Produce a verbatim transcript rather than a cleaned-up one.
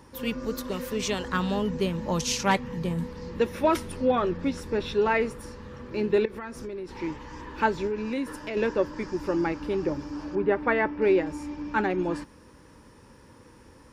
We put confusion among them or strike them. The first one, which specialized in deliverance ministry, has released a lot of people from my kingdom with their fire prayers, and I must